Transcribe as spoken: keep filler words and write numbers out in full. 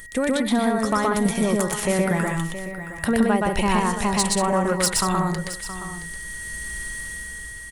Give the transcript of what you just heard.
George, George and Helen, Helen climbed, climbed the hill to the fairground, fairground, coming by the path past Waterworks Pond.